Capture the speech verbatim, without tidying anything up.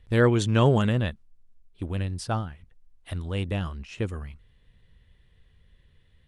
There was no one in it. He went inside and lay down shivering.